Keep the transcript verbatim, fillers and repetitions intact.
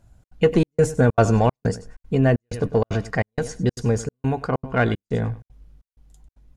Это единственная возможность и надежда положить конец бессмысленному кровопролитию.